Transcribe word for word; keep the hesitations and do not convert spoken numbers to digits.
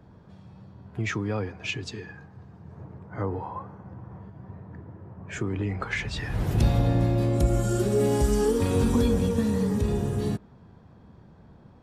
你属于耀眼的世界，而我属于另一个世界。如果有一个人